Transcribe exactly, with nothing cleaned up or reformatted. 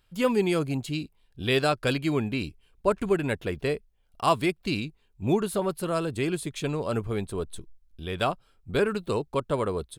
మద్యం వినియోగించి లేదా కలిగి ఉండి పట్టుబడినట్లయితే, ఆ వ్యక్తి మూడు సంవత్సరాల జైలు శిక్షను అనుభవించవచ్చు లేదా బెరడుతో కొట్టబడవచ్చు.